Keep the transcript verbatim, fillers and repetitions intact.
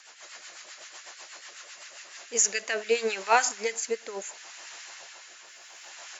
Изготовление ваз для цветов.